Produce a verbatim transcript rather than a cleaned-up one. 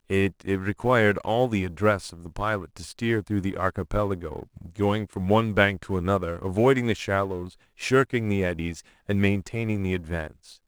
It, it required all the address of the pilot to steer through the archipelago, going from one bank to another, avoiding the shallows, shirking the eddies, and maintaining the advance.